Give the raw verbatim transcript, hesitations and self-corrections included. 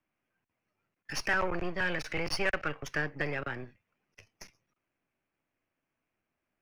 Està unida a l'església pel costat de llevant.